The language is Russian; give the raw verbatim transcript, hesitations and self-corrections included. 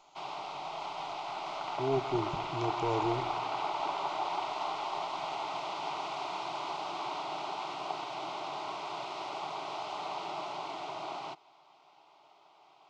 Окунь на пару.